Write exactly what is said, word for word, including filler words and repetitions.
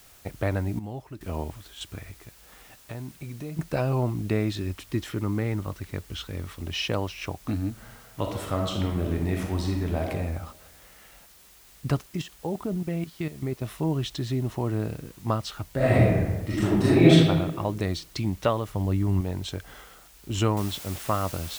bijna niet mogelijk erover te spreken. En ik denk daarom deze, dit fenomeen wat ik heb beschreven van de shell shock, mm-hmm. wat de Fransen noemen le névrosé de la guerre. Dat is ook een beetje metaforisch te zien voor de maatschappij. Ten eerste waren al deze tientallen van miljoen mensen zoons en vaders